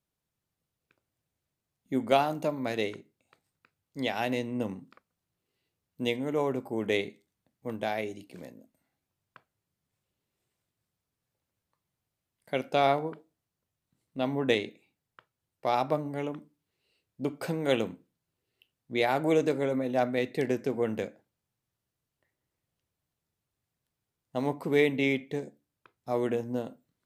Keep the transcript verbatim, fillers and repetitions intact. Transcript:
യുഗാന്തം വരെ ഞാനെന്നും നിങ്ങളോട് കൂടെ ഉണ്ടായിരിക്കുമെന്ന്. കർത്താവ് നമ്മുടെ പാപങ്ങളും ദുഃഖങ്ങളും വ്യാകുലതകളുമെല്ലാം ഏറ്റെടുത്തുകൊണ്ട് നമുക്ക് വേണ്ടിയിട്ട് അവിടുന്ന്